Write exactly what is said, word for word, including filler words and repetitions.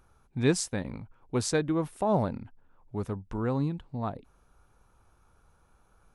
This thing was said to have fallen with a brilliant light.